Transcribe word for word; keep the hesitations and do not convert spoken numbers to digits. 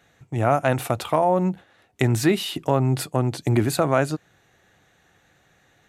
Ja, ein Vertrauen in sich und, und in gewisser Weise